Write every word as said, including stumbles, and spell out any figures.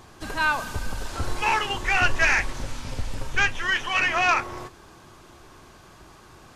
The tower. Multiple contact! Sentry's running hot!